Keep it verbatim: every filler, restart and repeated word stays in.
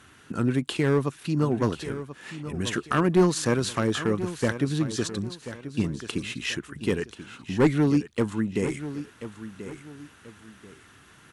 under the care of a female relative, and Mister Armadale satisfies her of the fact of his existence, in case she should forget it, regularly every day.